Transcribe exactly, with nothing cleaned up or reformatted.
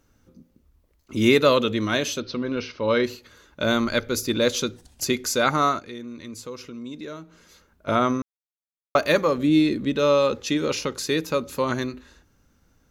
jeder oder die meisten zumindest von euch ähm, etwas die letzten zig Sachen in, in Social Media. Ähm, aber eben, wie, wie der Giva schon gesehen hat vorhin,